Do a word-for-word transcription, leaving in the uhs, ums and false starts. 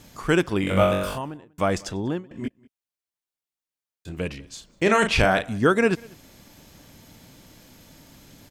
critically about the common advice to limit meat and veggies. In our chat, you're going to